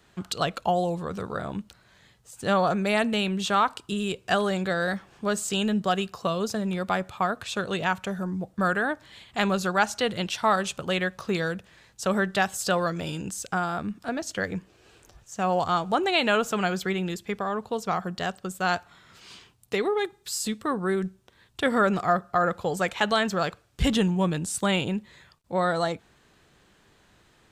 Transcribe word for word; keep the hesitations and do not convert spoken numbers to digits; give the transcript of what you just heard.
like all over the room. So a man named Jacques E. Ellinger was seen in bloody clothes in a nearby park shortly after her m- murder and was arrested and charged, but later cleared. So her death still remains um, a mystery. So uh, one thing I noticed when I was reading newspaper articles about her death was that they were like super rude to her in the ar- articles. Like headlines were like "Pigeon Woman Slain," or like